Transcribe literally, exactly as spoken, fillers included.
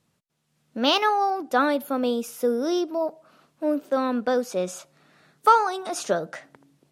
Manuel died from a cerebral thrombosis following a stroke.